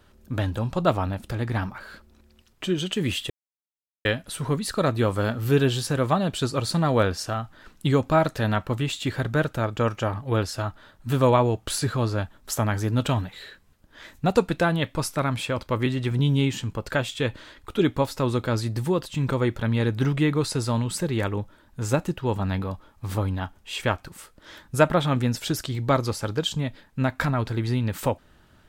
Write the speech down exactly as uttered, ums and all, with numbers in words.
będą podawane w telegramach. Czy rzeczywiście słuchowisko radiowe wyreżyserowane przez Orsona Wellesa i oparte na powieści Herberta George'a Wellesa wywołało psychozę w Stanach Zjednoczonych? Na to pytanie postaram się odpowiedzieć w niniejszym podcaście, który powstał z okazji dwuodcinkowej premiery drugiego sezonu serialu zatytułowanego Wojna Światów. Zapraszam więc wszystkich bardzo serdecznie na kanał telewizyjny F O P.